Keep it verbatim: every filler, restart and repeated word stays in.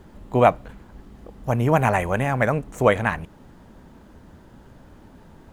กูแบบวันนี้วันอะไรวะเนี่ยทำไมต้องซวยขนาดนี้